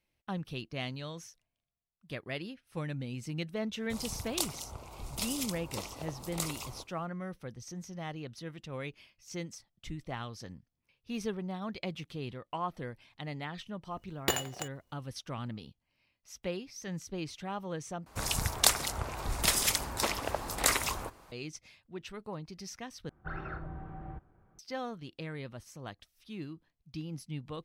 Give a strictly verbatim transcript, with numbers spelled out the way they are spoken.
I'm Kate Daniels. Get ready for an amazing adventure into space. Dean Regas has been the astronomer for the Cincinnati Observatory since two thousand. He's a renowned educator, author, and a national popularizer of astronomy. Space and space travel is something which we're going to discuss with. Still the area of a select few, Dean's new book,